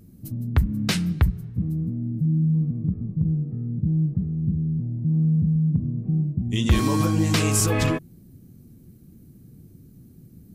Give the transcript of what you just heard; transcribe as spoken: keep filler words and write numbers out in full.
I nie ma we mnie nic oprócz